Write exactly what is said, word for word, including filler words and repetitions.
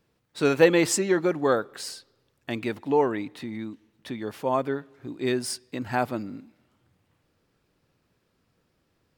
so that they may see your good works and give glory to you, to your Father who is in heaven.